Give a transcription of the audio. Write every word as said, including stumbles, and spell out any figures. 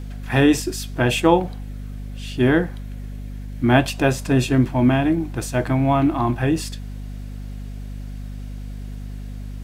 paste special here, match destination formatting, the second one on paste.